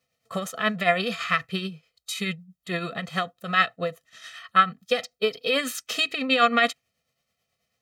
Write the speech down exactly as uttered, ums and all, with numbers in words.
of course, I'm very happy to do and help them out with. Um, yet it is keeping me on my